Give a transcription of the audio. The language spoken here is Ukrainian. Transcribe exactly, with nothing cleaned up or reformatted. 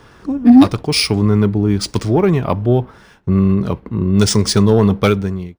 mm-hmm. а також, що вони не були спотворені або несанкціоновано передані.